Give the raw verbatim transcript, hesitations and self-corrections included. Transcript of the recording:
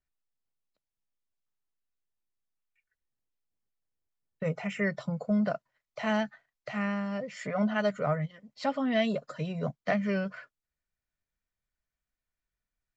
对，它是腾空的，它它使用它的主要人员，消防员也可以用，但是